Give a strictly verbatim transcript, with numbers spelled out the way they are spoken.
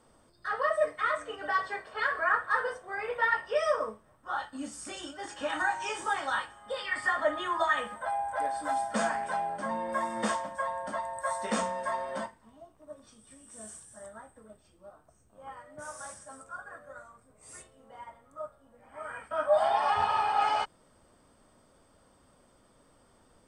I wasn't asking about your camera. I was worried about you. But you see, this camera is my life. Get yourself a new life. Guess who's back? Still. I hate the way she treats us, but I like the way she looks. Yeah, not like some other girls who treat you bad and look even worse.